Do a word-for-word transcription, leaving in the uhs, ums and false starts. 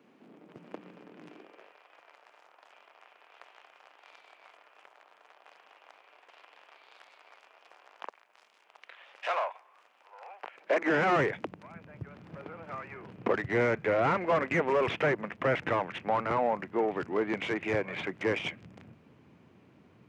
Edgar, how are you? Fine, thank you, Mister President. How are you? Pretty good. Uh, I'm going to give a little statement at the press conference tomorrow, and I wanted to go over it with you and see if you had any suggestions.